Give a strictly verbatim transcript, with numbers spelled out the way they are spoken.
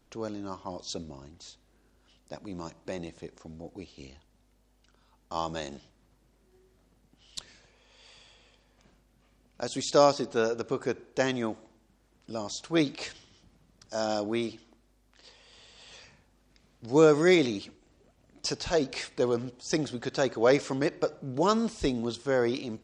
dwell in our hearts and minds, that we might benefit from what we hear. Amen. As we started the, the book of Daniel last week, uh, we were really to take, there were things we could take away from it, but one thing was very important.